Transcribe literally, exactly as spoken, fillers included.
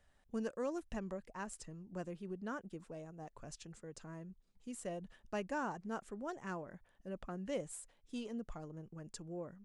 When the Earl of Pembroke asked him whether he would not give way on that question for a time, he said, "By God, not for one hour," and upon this he and the Parliament went to war.